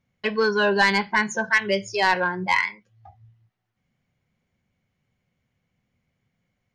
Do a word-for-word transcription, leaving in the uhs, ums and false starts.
بزرگان فن سخن بسیار راندند.